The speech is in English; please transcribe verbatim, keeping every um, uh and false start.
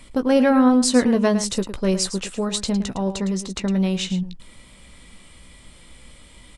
But later on, certain events took place which forced him to alter his determination.